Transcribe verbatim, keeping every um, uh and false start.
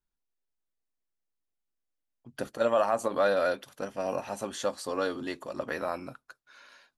بتختلف على حسب، ايوه ايوه، بتختلف على حسب الشخص قريب ليك ولا بعيد عنك.